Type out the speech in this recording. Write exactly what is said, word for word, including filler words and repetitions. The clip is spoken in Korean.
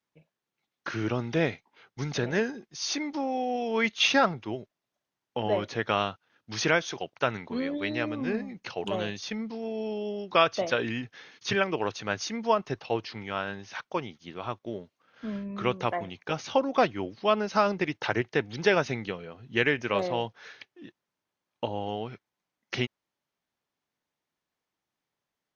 그런데 네. 문제는 신부의 취향도 어, 네. 제가 무시를 할 수가 없다는 거예요. 음. 왜냐하면은 결혼은 네. 신부가 진짜 네. 일- 신랑도 그렇지만 신부한테 더 중요한 사건이기도 하고 음. 그렇다 네. 보니까 서로가 요구하는 사항들이 다를 때 문제가 생겨요. 예를 네. 들어서 어,